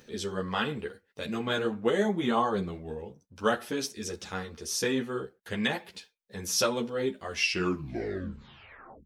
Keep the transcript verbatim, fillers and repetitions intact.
is a reminder that no matter where we are in the world, breakfast is a time to savor, connect, and celebrate our shared love.